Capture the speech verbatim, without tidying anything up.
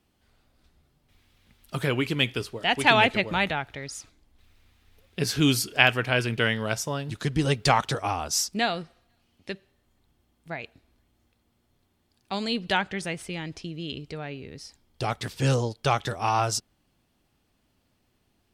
Okay, we can make this work. That's how I pick my doctors. Is who's advertising during wrestling? You could be like Doctor Oz. No. the Right. Only doctors I see on T V do I use. Doctor Phil, Doctor Oz.